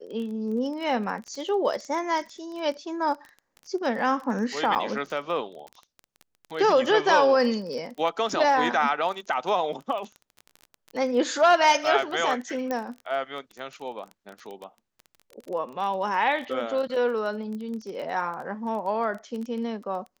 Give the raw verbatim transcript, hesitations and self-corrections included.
嗯，音乐嘛，其实我现在听音乐听的基本上很少。我以为你是在问我。对，我就在问你。我刚想回答，然后你打断我了。那你说呗，你有什么想听的？哎，哎没有，你先说吧，你先说吧。我嘛，我还是就周杰伦、林俊杰呀、啊，然后偶尔听听那个